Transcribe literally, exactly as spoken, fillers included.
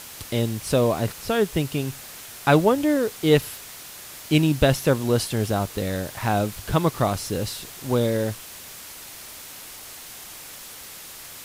And so I started thinking, I wonder if any Best Ever listeners out there have come across this, where